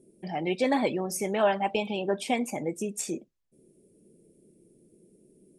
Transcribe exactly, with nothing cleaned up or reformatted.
团队真的很用心，没有让它变成一个圈钱的机器。